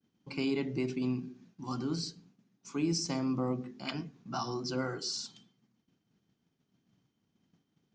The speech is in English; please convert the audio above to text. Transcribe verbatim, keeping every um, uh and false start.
Located between Vaduz, Fries-Samburg and Balzers.